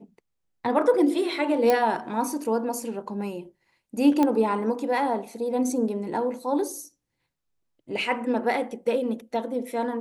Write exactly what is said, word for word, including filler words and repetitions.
انا برضو كان في حاجه اللي هي منصه رواد مصر الرقميه. دي كانوا بيعلموكي بقى الفريلانسنج من الاول خالص، لحد ما بقى تبداي انك تاخدي فعلا